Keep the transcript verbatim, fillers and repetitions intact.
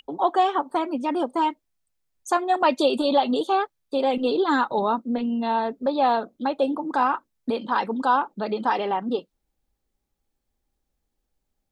cũng ok, học thêm thì cho đi học thêm. Xong nhưng mà chị thì lại nghĩ khác, chị lại nghĩ là ủa mình uh, bây giờ máy tính cũng có, điện thoại cũng có, và điện thoại để làm gì?